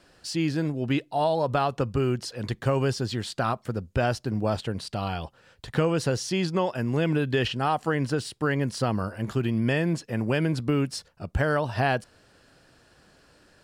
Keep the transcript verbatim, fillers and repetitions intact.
season will be all about the boots, and Tecovas is your stop for the best in Western style. Tecovas has seasonal and limited edition offerings this spring and summer, including men's and women's boots, apparel, hats.